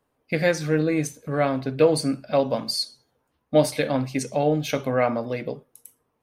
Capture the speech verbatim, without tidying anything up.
He has released around a dozen albums, mostly on his own Shokorama label.